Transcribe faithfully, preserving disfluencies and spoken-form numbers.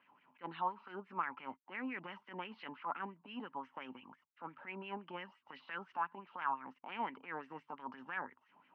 and Whole Foods Market. They're your destination for unbeatable savings, from premium gifts to show-stopping flowers and irresistible desserts.